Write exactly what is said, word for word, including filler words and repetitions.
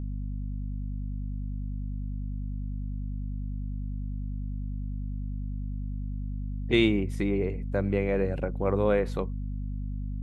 Sí, sí, también eres, recuerdo eso.